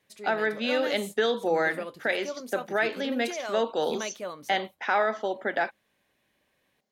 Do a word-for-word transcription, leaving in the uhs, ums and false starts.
A review in Billboard praised the brightly mixed vocals and powerful production.